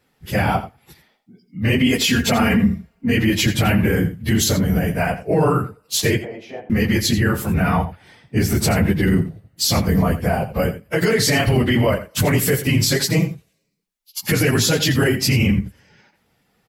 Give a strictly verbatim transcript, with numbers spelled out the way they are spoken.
cap. Maybe it's your time. Maybe it's your time to do something like that, or stay patient. Maybe it's a year from now is the time to do something like that. But a good example would be what, twenty fifteen, sixteen? Because they were such a great team.